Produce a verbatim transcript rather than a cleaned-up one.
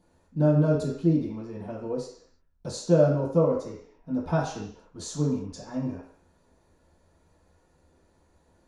No note of pleading was in her voice. A stern authority, and the passion was swinging to anger.